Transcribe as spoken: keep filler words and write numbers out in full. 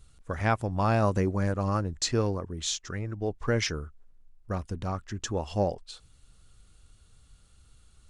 For half a mile they went on until a restrainable pressure brought the doctor to a halt.